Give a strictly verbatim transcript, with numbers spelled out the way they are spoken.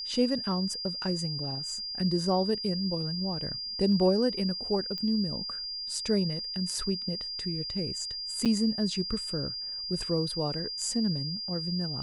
Shave an ounce of isinglass and dissolve it in boiling water. Then boil it in a quart of new milk. Strain it and sweeten it to your taste. Season as you prefer with rose water, cinnamon, or vanilla.